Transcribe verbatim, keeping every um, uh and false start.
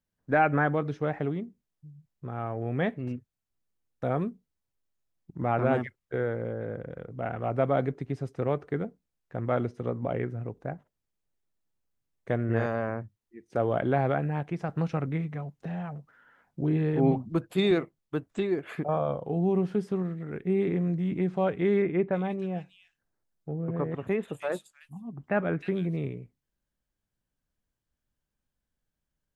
ده قعد معايا برضو شويه حلوين مع ومات. مم. تمام. بعدها تمام. جبت آه، بع- بعدها بقى جبت كيس استيراد كده. كان بقى الاستيراد بقى يظهر وبتاع. كان يا يتسوق لها بقى انها كيسه اتناشر جيجا وبتاع و وبتطير بتطير اه وبروسيسور اي ام دي اي خمسة اي اي تمانية و وكانت رخيصة ساعتها. اه جبتها ب ألفين جنيه.